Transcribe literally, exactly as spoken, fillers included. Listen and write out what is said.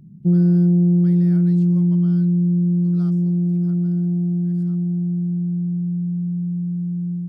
มาไปแล้วในช่วงประมาณตุลาคมที่ผ่านมานะครับ